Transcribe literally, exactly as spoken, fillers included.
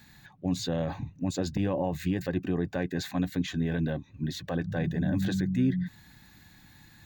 ons uh, ons as D A A weet wat die prioriteit is van 'n funksionerende munisipaliteit en 'n infrastruktuur.